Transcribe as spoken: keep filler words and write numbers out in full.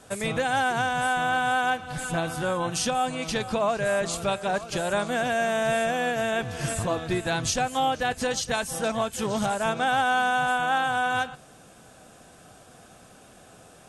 میدن نزد اون شاهی که کارش فقط کرمه، خواب دیدم شهادتش دسته ها تو حرمن.